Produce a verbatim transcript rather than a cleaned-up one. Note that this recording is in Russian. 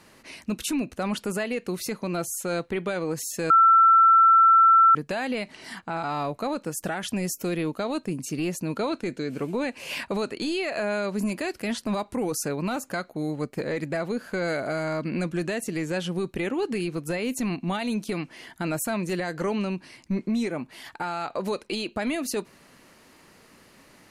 Ну почему? Потому что за лето у всех у нас прибавилось... Далее, а у кого-то страшная история, у кого-то интересная, у кого-то и то, и другое. Вот. И э, возникают, конечно, вопросы у нас, как у вот, рядовых э, наблюдателей за живой природой и вот за этим маленьким, а на самом деле огромным миром. А, вот. И помимо всего...